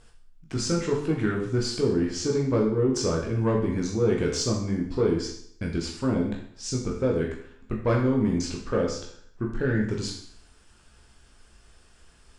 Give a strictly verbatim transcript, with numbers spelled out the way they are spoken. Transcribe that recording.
The central figure of this story, sitting by the roadside and rubbing his leg at some new place, and his friend, sympathetic, but by no means depressed, repairing the dis-